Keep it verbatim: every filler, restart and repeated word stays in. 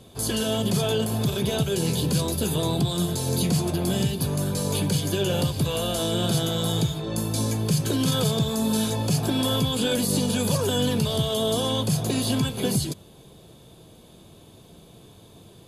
C'est l'heure du bal, regarde-les qui dansent devant moi. Petit bout de métaux, pupille de leurs pas. Non, maman j'hallucine, je vois les morts et je me précipite.